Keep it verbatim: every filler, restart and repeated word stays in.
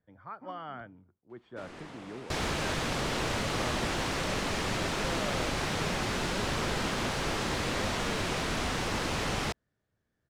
Hotline, which uh, could be yours.